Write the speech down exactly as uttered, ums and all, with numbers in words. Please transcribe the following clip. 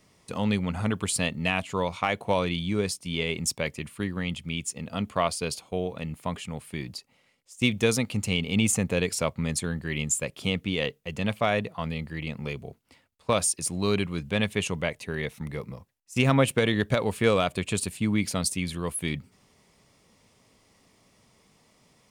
to only one hundred percent natural, high-quality U S D A-inspected free-range meats and unprocessed whole and functional foods. Steve doesn't contain any synthetic supplements or ingredients that can't be identified on the ingredient label. Plus, it's loaded with beneficial bacteria from goat milk. See how much better your pet will feel after just a few weeks on Steve's Real Food.